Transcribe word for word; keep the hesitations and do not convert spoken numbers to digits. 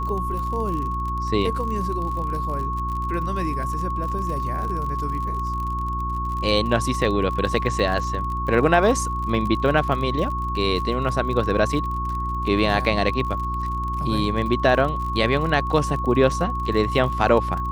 con frijol. Sí. He comido sudoku con frijol. Pero no me digas, ¿ese plato es de allá, de donde tú vives? Eh, no estoy seguro, pero sé que se hace. Pero alguna vez me invitó una familia que tiene unos amigos de Brasil que vivían acá en Arequipa. Okay. Y me invitaron y había una cosa curiosa que le decían farofa.